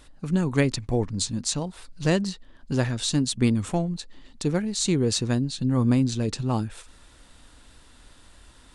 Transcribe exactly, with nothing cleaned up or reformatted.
of no great importance in itself, led, as I have since been informed, to very serious events in Romayne's later life.